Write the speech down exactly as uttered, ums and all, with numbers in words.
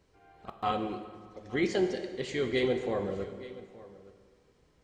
Um, a recent issue of Game Informer, the